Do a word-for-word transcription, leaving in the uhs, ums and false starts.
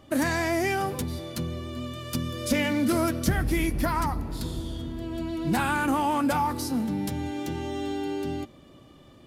Hams, ten good turkey cocks, nine horned oxen,